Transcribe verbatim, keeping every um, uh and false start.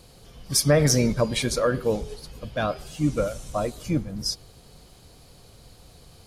This magazine publishes articles about Cuba by Cubans.